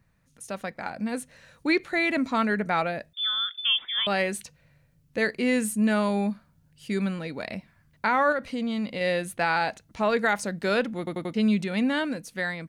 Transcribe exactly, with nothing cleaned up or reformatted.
stuff like that. And as we prayed and pondered about it, I realized there is no humanly way. Our opinion is that polygraphs are good. We'll continue doing them. It's very important.